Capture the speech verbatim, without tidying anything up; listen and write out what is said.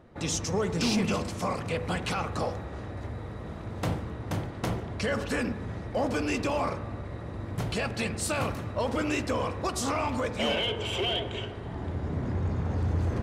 Destroy the ship. Do not forget my cargo. Captain, open the door. Captain, sir, open the door. What's wrong with you? Ahead flank.